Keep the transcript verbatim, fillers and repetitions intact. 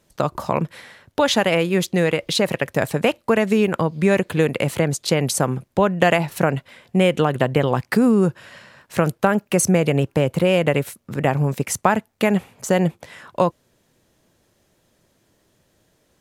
Stockholm. Poscharä är just nu chefredaktör för Veckorevyn och Björklund är främst känd som poddare från nedlagda Della Q, från Tankesmedjan i P tre där, där hon fick sparken sen och